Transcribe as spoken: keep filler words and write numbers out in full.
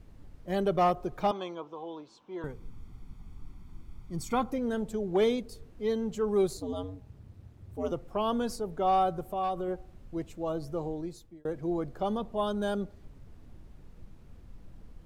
and about the coming of the Holy Spirit, instructing them to wait in Jerusalem for the promise of God the Father, which was the Holy Spirit, who would come upon them